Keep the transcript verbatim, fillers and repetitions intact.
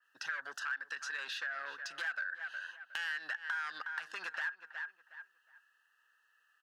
terrible time at the Today Show together. And um, I think at that